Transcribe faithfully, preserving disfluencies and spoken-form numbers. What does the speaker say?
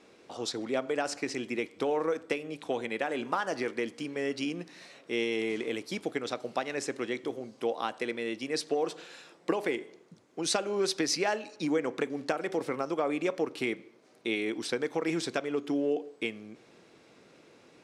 José Julián Velázquez, el director técnico general, el manager del Team Medellín, eh, el, el equipo que nos acompaña en este proyecto junto a Telemedellín Sports. Profe, un saludo especial y bueno, preguntarle por Fernando Gaviria porque eh, usted me corrige, usted también lo tuvo en